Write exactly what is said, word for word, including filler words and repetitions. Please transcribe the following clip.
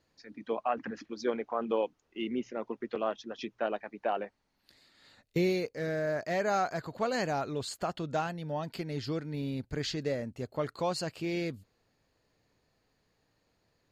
sentito altre esplosioni quando i missili hanno colpito la, la città, la capitale. E eh, era, ecco, qual era lo stato d'animo anche nei giorni precedenti? È qualcosa che